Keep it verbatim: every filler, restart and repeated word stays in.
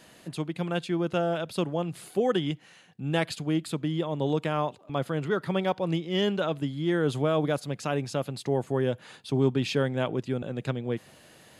And so we'll be coming at you with uh, episode one forty next week, so be on the lookout, my friends. We are coming up on the end of the year as well. We got some exciting stuff in store for you, so we'll be sharing that with you in, in the coming week.